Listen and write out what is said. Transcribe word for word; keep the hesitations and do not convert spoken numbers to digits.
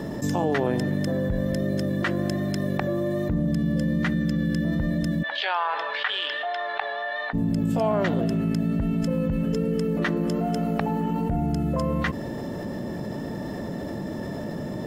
Ой. John P. Farley.